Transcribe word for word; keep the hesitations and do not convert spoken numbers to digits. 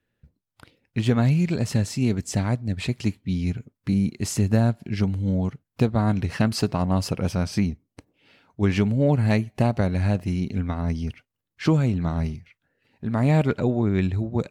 الجماهير الأساسية بتساعدنا بشكل كبير باستهداف جمهور تبعا لخمسة عناصر أساسية، والجمهور هاي تابع لهذه المعايير. شو هاي المعايير؟ المعيار الأول هو